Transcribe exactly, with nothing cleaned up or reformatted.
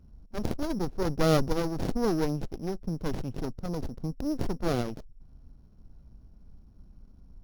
I swear before God that I will so arrange that your confession shall come as a complete surprise